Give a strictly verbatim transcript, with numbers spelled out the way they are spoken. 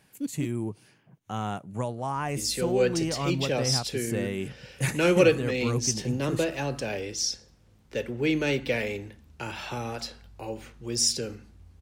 to uh, rely it's solely your word to on teach what us they have to, to say. Know what it means to English. Number our days, that we may gain a heart of wisdom.